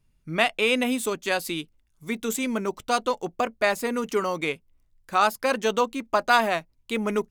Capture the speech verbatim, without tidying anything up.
ਮੈਂ ਇਹ ਨਹੀਂ ਸੋਚਿਆ ਸੀ ਵੀ ਤੁਸੀਂ ਮਨੁੱਖਤਾ ਤੋਂ ਉੱਪਰ ਪੈਸੇ ਨੂੰ ਚੁਣੋਗੇ, ਖ਼ਾਸਕਰ ਜਦੋਂ ਕਿ ਪਤਾ ਹੈ ਕਿ ਮਨੁੱਖੀ